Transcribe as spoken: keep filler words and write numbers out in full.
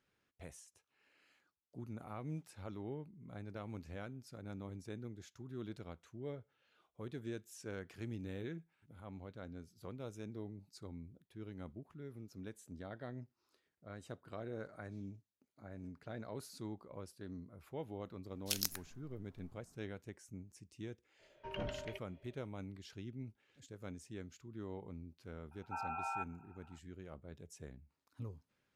Pest. Guten Abend, hallo, meine Damen und Herren, zu einer neuen Sendung des Studio Literatur. Heute wird's äh, kriminell. Wir haben heute eine Sondersendung zum Thüringer Buchlöwen, zum letzten Jahrgang. Äh, ich habe gerade einen, einen kleinen Auszug aus dem Vorwort unserer neuen Broschüre mit den Preisträgertexten zitiert, von Stefan Petermann geschrieben. Stefan ist hier im Studio und äh, wird uns ein bisschen über die Juryarbeit erzählen. Hallo.